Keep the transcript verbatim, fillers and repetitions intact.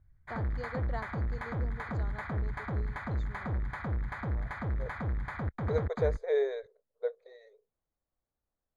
ताकि अगर ट्रैकिंग के लिए भी हमें जाना पड़े तो कोई इशू ना हो। अगर कुछ ऐसे मतलब कि